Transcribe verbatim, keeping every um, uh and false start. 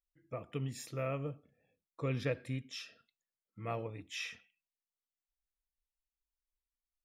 par Tomislav Koljatić Maroević.